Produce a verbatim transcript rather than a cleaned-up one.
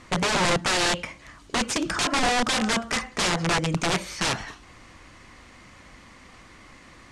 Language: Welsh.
Fel deg, wyt ti'n cofio yn gorfod gadael flwyddyn diwethaf?